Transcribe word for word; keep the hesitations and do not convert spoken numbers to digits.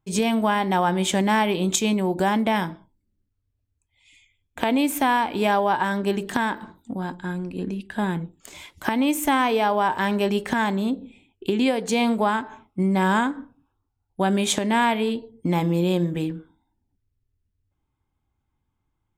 jengwa na wamishonari nchini Uganda? Kanisa ya Waanglikani Waanglikani Kanisa ya Waanglikani iliyojengwa na wamishonari na Mirembe.